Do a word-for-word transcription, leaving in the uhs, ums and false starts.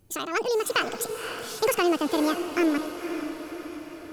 Sairaalan ylimmäksi päällekkäksi. En koskaan ymmärtänyt termiä ammat.